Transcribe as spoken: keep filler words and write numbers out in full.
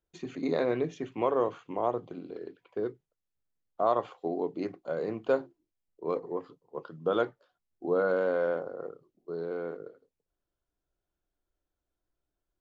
نفسي في إيه؟ أنا نفسي في مرة في معرض ال الكتاب أعرف هو بيبقى إمتى و واخ واخد بالك، و و